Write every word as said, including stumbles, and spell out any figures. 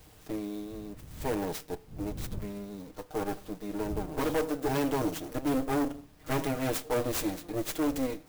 the fairness that needs to be accorded to the landowners. What about the, the landowners? They've been owed rent arrears all these years, and it's still the